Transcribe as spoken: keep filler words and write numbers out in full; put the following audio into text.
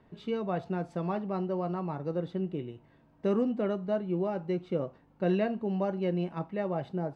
अध्यक्षीय भाषणात समाज बांधवांना मार्गदर्शन केले। तरुण तडफदार युवा अध्यक्ष कल्याण कुंभार यांनी आपल्या भाषणात